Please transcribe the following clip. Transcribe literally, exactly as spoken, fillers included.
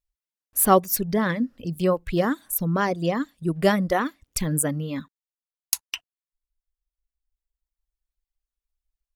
South Sudan, Ethiopia, Somalia, Uganda, Tanzania.